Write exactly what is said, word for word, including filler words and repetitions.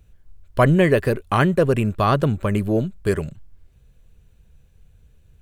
பண்ணழகர் ஆண்டவரின் பாதம் பணிவோம் பெரும்.